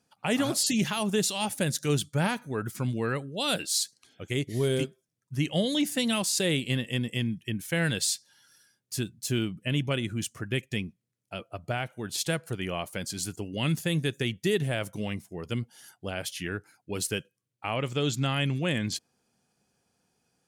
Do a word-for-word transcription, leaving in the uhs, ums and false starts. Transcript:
I don't uh, see how this offense goes backward from where it was. Okay. With, the, the only thing I'll say in, in, in, in fairness to, to anybody who's predicting a, a backward step for the offense is that the one thing that they did have going for them last year was that out of those nine wins,